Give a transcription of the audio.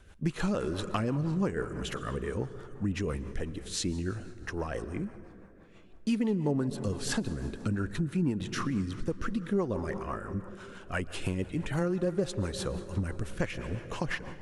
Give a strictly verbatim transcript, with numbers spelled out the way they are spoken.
Because I am a lawyer, Mister Armadale, rejoined Pedgift Senior dryly. Even in moments of sentiment under convenient trees with a pretty girl on my arm, I can't entirely divest myself of my professional caution.